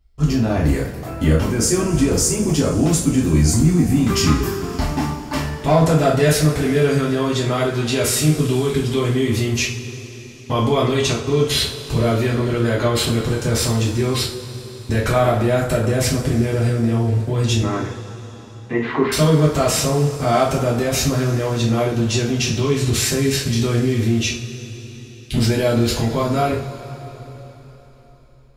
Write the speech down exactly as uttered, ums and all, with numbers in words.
Ordinária, e aconteceu no dia cinco de agosto de dois mil e vinte. Pauta da décima primeira reunião ordinária do dia cinco de oito de dois mil e vinte. Uma boa noite a todos, por haver número legal sob a proteção de Deus. Declaro aberta a décima primeira reunião ordinária. Em discussão e votação, a ata da décima reunião ordinária do dia vinte e dois de seis de dois mil e vinte. Os vereadores concordarem?